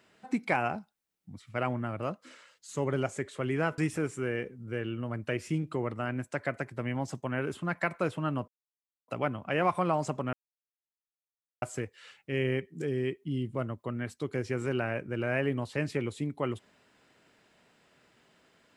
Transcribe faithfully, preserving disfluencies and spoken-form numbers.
platicada, como si fuera una, ¿verdad?, sobre la sexualidad. Dices de, del noventa y cinco, ¿verdad? En esta carta que también vamos a poner, es una carta, es una nota. Bueno, ahí abajo la vamos a poner. Eh, eh, y bueno, con esto que decías de la, de la edad de la inocencia, de los cinco a los